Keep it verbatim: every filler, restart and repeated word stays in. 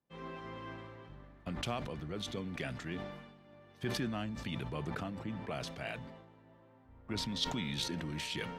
On top of the redstone gantry, fifty-nine feet above the concrete blast pad, Grissom squeezed into his ship.